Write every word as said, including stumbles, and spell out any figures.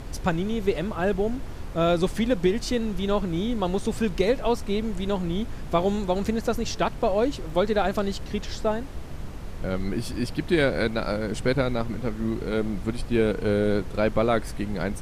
das Panini W M-Album. Äh, so viele Bildchen wie noch nie. Man muss so viel Geld ausgeben wie noch nie. Warum, warum findet das nicht statt bei euch? Wollt ihr da einfach nicht kritisch sein? Ähm, ich ich gebe dir äh, na, äh, später nach dem Interview, ähm, würde ich dir äh, drei Ballacks gegen eins